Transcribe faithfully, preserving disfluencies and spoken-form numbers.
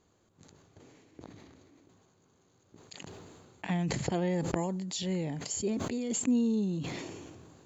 and three prodigy все песни